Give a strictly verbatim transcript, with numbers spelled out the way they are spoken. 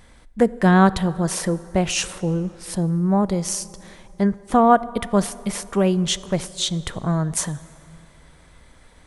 The garter was so bashful, so modest, and thought it was a strange question to answer.